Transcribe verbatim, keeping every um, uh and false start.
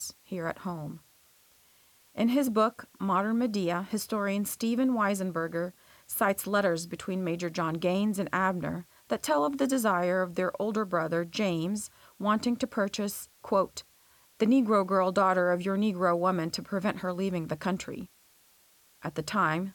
here at home. In his book, Modern Medea, historian Stephen Weisenberger cites letters between Major John Gaines and Abner that tell of the desire of their older brother, James, wanting to purchase, quote, the Negro girl daughter of your Negro woman to prevent her leaving the country. At the time,